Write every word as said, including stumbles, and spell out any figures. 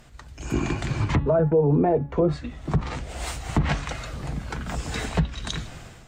Life over Mac, pussy.